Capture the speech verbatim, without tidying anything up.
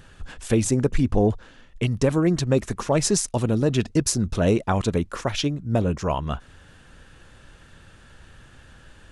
facing the people, endeavouring to make the crisis of an alleged Ibsen play out of a crashing melodrama.